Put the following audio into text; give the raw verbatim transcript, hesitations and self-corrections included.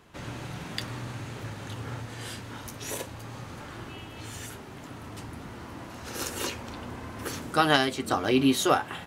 刚才去找了一粒蒜。